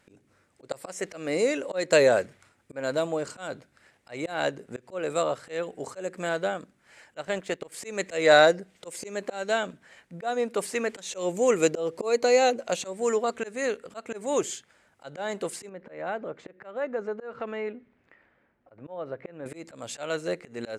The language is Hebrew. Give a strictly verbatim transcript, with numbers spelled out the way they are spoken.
הוא תפס את המעיל או את היד? בן אדם הוא אחד. היד וכל איבר אחר הוא חלק מהאדם. לכן כשתופסים את היד, תופסים את האדם. גם אם תופסים את השרוול ודרכו את היד, השרוול הוא רק, לביר, רק לבוש. עדיין תופסים את היד, רק שכרגע זה דרך המעיל. אדמו"ר הזקן מביא את המשל הזה כדי להסביר.